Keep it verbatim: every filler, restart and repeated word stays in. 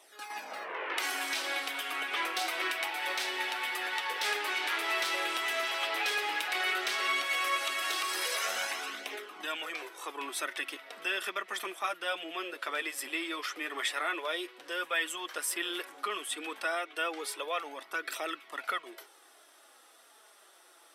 د مهمو خبرونو سرټکي. د خیبر پښتونخوا د مومند قبایلي ضلع یو شمېر مشران وایي د بایزو تحصیل ګڼو سیمو ته د وسلوالو ورتګ خلک پر کډو